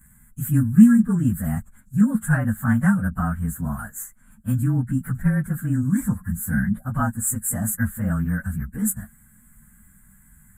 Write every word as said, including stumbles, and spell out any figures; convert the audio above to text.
If you really believe that, you will try to find out about his laws, and you will be comparatively little concerned about the success or failure of your business.